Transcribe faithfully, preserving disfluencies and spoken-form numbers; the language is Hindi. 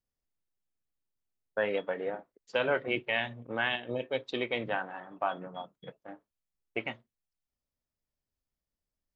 सही है, बढ़िया। चलो ठीक है, मैं मेरे को एक्चुअली कहीं जाना है, बाद में बात करते हैं। ठीक है?